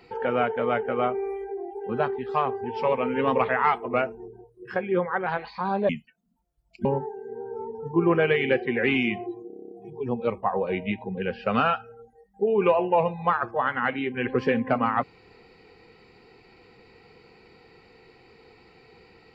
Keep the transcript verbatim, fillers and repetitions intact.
كذا كذا كذا، وذاك يخاف يتصور ان الامام راح يعاقبه، يخليهم على هالحاله. يقولون ليله العيد، يقول لهم ارفعوا ايديكم الى السماء، قولوا اللهم اعف عن علي بن الحسين كما عفو